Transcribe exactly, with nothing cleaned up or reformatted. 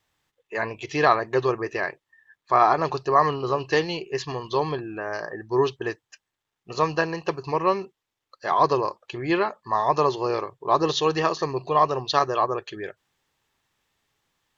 يعني كتير على الجدول بتاعي. فانا كنت بعمل نظام تاني اسمه نظام ال- البرو سبليت. النظام ده ان انت بتمرن عضله كبيره مع عضله صغيره، والعضله الصغيره دي هي اصلا بتكون عضله مساعده للعضله الكبيره.